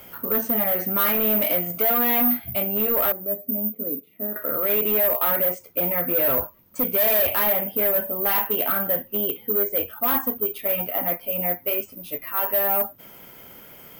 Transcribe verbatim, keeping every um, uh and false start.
Listeners, my name is Dylan, and you are listening to a Chirp Radio Artist interview. Today, I am here with Lappy on the Beat, who is a classically trained entertainer based in Chicago.